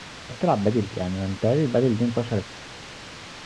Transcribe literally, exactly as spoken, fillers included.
بتلعب بدل يعني، انت البدل دي انتشرت